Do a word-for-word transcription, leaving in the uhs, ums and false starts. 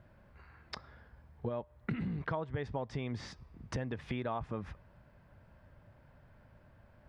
Well, college baseball teams tend to feed off of